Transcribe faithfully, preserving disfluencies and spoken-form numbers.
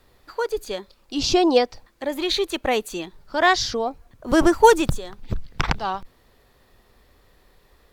Ходите? Еще нет. Разрешите пройти? Хорошо. Вы выходите? Да.